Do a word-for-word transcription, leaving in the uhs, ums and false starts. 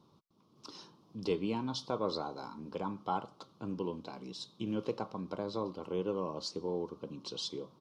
Debian està basada, en gran part, en voluntaris, i no té cap empresa al darrere de la seva organització.